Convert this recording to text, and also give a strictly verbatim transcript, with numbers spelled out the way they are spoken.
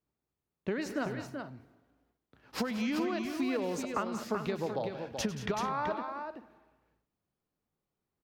There is none. There is none. For you, For it, you feels it feels unforgivable. unforgivable. To God, to God